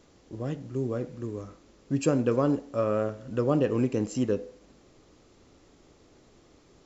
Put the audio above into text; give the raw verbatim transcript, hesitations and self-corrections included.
white blue white blue ah which one the one uh the one that only can see the